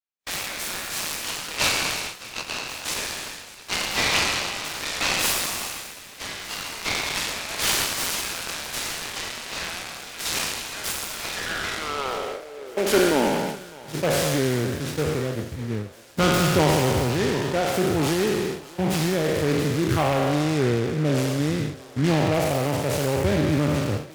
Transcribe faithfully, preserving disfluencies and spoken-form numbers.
Fonctionnement, c'est parce que tout à fait là depuis vingt-huit ans en projet, car ce projet continue à être étudié, travaillé, euh, imaginé, mis en place par l'agence spatiale européenne depuis vingt-huit ans.